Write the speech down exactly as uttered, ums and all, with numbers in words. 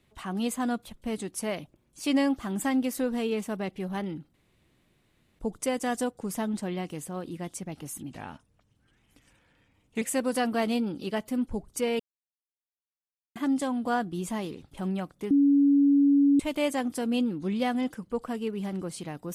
방위산업협회 주최 신흥 방산기술회의에서 발표한 복제자적 구상 전략에서 이같이 밝혔습니다. 힉스부 장관은 이 같은 복제 함정과 미사일, 병력 등 최대 장점인 물량을 극복하기 위한 것이라고